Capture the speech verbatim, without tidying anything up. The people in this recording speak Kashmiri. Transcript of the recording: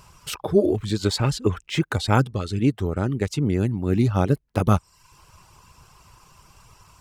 مےٚ اوس خوف ز زٕ ساس أٹھ چہ کساد بازٲری دوران گژھ میٲنۍ مٲلی حالت تباہ۔